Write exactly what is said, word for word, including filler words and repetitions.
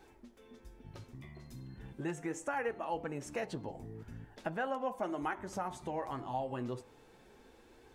Let's get started by opening Sketchable, available from the Microsoft Store on all Windows.